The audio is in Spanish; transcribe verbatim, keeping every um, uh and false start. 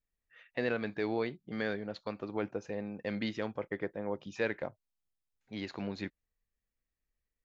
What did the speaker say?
Generalmente voy y me doy unas cuantas vueltas en, en bici a un parque que tengo aquí cerca y es como un circuito.